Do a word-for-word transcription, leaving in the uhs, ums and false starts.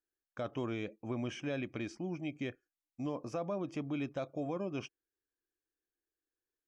которые вымышляли прислужники, но забавы те были такого рода,